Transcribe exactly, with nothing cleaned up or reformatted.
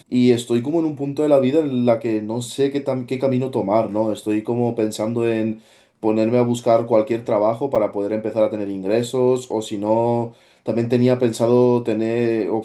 Y estoy como en un punto de la vida en la que no sé qué, tam- qué camino tomar, ¿no? Estoy como pensando en ponerme a buscar cualquier trabajo para poder empezar a tener ingresos, o si no, también tenía pensado tener o